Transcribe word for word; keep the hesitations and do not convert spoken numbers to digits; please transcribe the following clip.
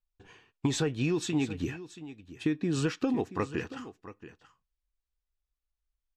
не садился нигде. Все это из-за штанов проклятых.